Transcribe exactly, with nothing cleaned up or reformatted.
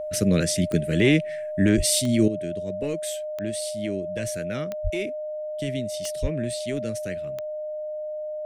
personnes dans la Silicon Valley, le C E O de Dropbox, le C E O d'Asana et Kevin Systrom, le C E O d'Instagram.